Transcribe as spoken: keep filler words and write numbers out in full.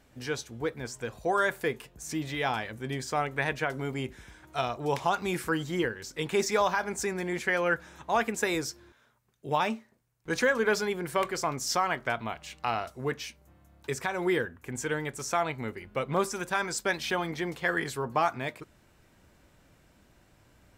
just witness the horrific C G I of the new Sonic the Hedgehog movie uh, will haunt me for years. In case y'all haven't seen the new trailer, all I can say is, why? The trailer doesn't even focus on Sonic that much, uh, which is kind of weird, considering it's a Sonic movie, but most of the time is spent showing Jim Carrey's Robotnik.